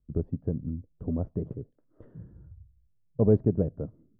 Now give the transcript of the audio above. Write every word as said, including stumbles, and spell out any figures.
Übersitzenden Thomas Dechel. Aber es geht weiter.